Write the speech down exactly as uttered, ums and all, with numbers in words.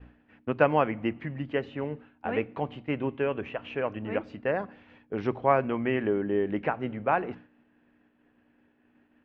notamment avec des publications, avec oui. quantité d'auteurs, de chercheurs, d'universitaires. Oui. Je crois nommer le, les, les carnets du bal.